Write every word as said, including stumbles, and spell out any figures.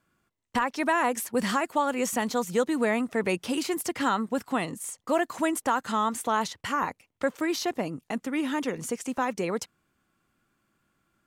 Pack your bags with high-quality essentials you'll be wearing for vacations to come with Quince. Go to quince.com slash pack for free shipping and three sixty-five day return.